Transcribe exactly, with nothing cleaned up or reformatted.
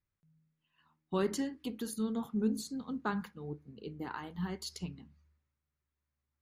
Heute gibt es nur noch Münzen und Banknoten in der Einheit Tenge.